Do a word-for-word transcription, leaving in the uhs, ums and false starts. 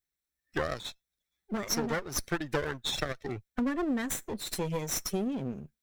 Gosh. Well, so that was pretty darn shocking. And what a message to his team.